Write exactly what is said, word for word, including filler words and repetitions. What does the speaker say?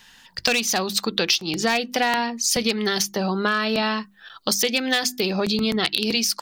ktorý sa uskutoční zajtra, sedemnásteho mája o sedemnástej hodine na ihrisku